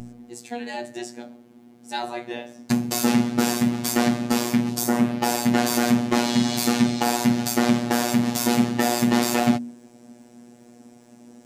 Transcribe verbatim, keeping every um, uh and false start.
It's Trinidad's disco. Sounds like this.